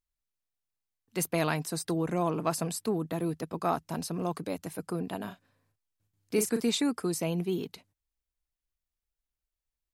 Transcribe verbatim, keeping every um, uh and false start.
Det spelade inte så stor roll vad som stod där ute på gatan som lockbete för kunderna. De skulle till sjukhuset invid.